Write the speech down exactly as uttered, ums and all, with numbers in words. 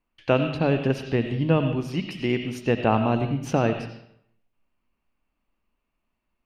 Bestandteil des Berliner Musiklebens der damaligen Zeit.